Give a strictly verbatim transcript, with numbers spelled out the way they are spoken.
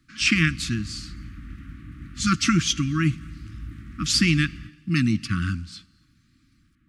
chances. It's a true story. I've seen it many times.